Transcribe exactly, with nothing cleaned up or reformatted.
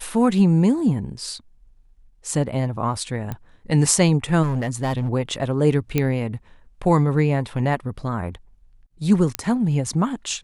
Forty millions, said Anne of Austria, in the same tone as that in which, at a later period, poor Marie Antoinette replied, "You will tell me as much."